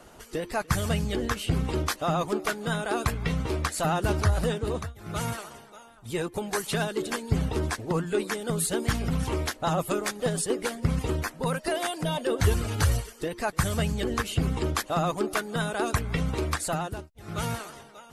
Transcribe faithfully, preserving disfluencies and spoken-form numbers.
ደካከመኝልሽ አሁን ተናራብ ሳላጣህሎ የኮምቦልቻ ልጅ ነኝ ወሎዬ ነው ሰሜ አፈሩ እንደሰገን ቦርከና ነው ደም ደካከመኝልሽ አሁን ተናራብ ሳላ